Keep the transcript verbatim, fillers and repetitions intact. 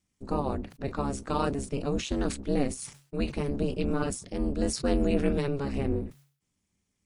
God. Because God is the ocean of bliss, we can be immersed in bliss when we remember Him.